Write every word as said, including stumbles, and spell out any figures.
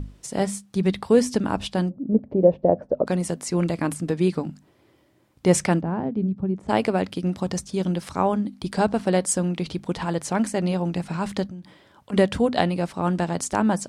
S S die mit größtem Abstand mitgliederstärkste Organisation der ganzen Bewegung. Der Skandal, den die Polizeigewalt gegen protestierende Frauen, die Körperverletzungen durch die brutale Zwangsernährung der Verhafteten und der Tod einiger Frauen bereits damals